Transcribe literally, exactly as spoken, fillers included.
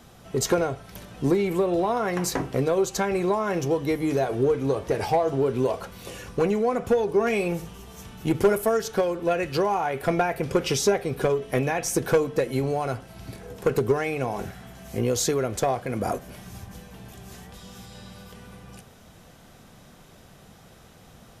It's going to leave little lines, and those tiny lines will give you that wood look, that hardwood look. When you want to pull grain, you put a first coat, let it dry, come back and put your second coat, and that's the coat that you want to put the grain on. And you'll see what I'm talking about.